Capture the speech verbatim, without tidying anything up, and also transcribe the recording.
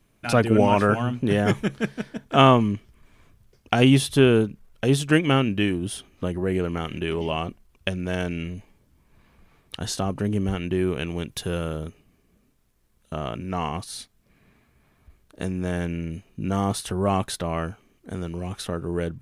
Not it's like water. Yeah. um, I used to I used to drink Mountain Dews, like regular Mountain Dew, a lot, and then I stopped drinking Mountain Dew and went to uh, N O S, and then N O S to Rockstar, and then Rockstar to Red